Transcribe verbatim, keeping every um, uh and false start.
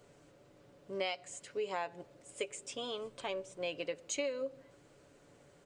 Next, we have sixteen times negative two.